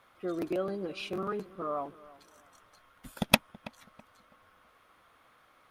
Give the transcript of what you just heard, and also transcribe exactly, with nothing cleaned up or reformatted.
after revealing a shimmering pearl.